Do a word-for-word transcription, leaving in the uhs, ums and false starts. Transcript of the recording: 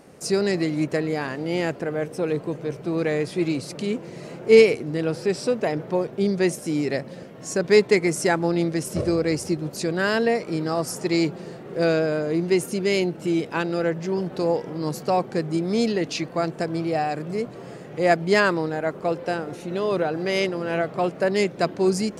L'azione degli italiani attraverso le coperture sui rischi e nello stesso tempo investire. Sapete che siamo un investitore istituzionale, i nostri eh, investimenti hanno raggiunto uno stock di millecinquanta miliardi e abbiamo una raccolta finora almeno una raccolta netta positiva